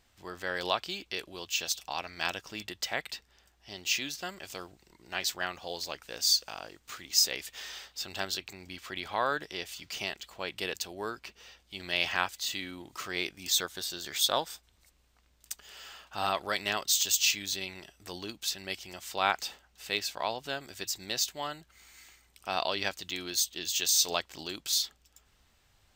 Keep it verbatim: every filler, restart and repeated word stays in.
we're very lucky, it will just automatically detect and choose them. If they're nice round holes like this, uh, you're pretty safe. Sometimes it can be pretty hard. If you can't quite get it to work, you may have to create these surfaces yourself. Uh, right now it's just choosing the loops and making a flat face for all of them. If it's missed one, uh, all you have to do is, is just select the loops